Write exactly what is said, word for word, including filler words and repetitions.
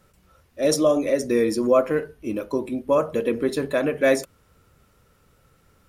As long as there is water in a cooking pot, the temperature cannot rise.